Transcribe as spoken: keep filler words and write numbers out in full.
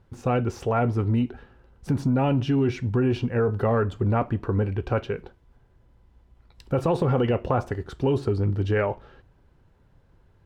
inside the slabs of meat, since non-Jewish British and Arab guards would not be permitted to touch it. That's also how they got plastic explosives into the jail.